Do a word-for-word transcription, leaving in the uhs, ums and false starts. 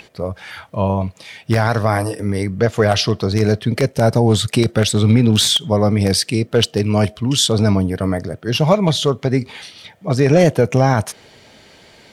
A, a járvány még befolyásolta az életünket, tehát ahhoz képest, az a mínusz valamihez képest egy nagy plusz, az nem annyira meglepő. És a harmadszor pedig azért lehetett látni,